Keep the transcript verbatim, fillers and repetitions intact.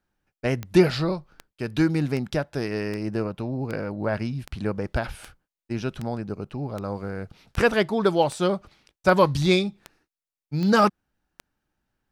Ben déjà que deux mille vingt-quatre est de retour euh, ou arrive, puis là, ben paf, déjà tout le monde est de retour. Alors, euh, très très cool de voir ça. Ça va bien. Notre